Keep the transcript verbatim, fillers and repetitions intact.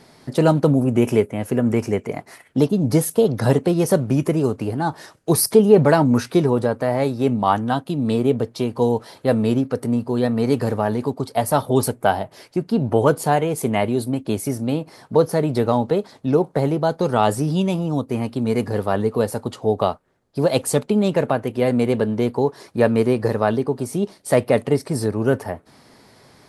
चलो हम तो मूवी देख लेते हैं, फिल्म देख लेते हैं, लेकिन जिसके घर पे ये सब बीत रही होती है ना, उसके लिए बड़ा मुश्किल हो जाता है ये मानना कि मेरे बच्चे को या मेरी पत्नी को या मेरे घर वाले को कुछ ऐसा हो सकता है। क्योंकि बहुत सारे सिनेरियोज में, केसेस में, बहुत सारी जगहों पे लोग पहली बात तो राजी ही नहीं होते हैं कि मेरे घर वाले को ऐसा कुछ होगा, कि वो एक्सेप्ट ही नहीं कर पाते कि यार मेरे बंदे को या मेरे घर वाले को किसी साइकेट्रिस्ट की ज़रूरत है।